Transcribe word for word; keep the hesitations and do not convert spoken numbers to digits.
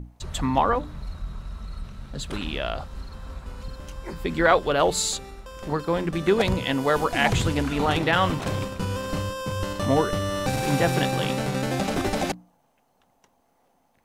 tomorrow as we uh, figure out what else we're going to be doing and where we're actually going to be lying down more indefinitely.